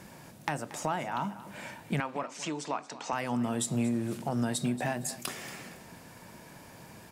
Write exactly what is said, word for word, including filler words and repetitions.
as a player, you know, what it feels like to play on those new on those new pads?